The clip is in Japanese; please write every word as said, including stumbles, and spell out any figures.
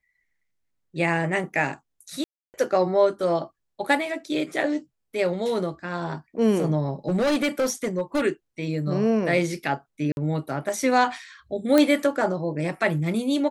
いやーなんか、消えるとか思うと、お金が消えちゃうって思うのか、そうん、の思い出として残るっていううのん。大事かって思うと、私は思い出とかの方がやっぱり何にも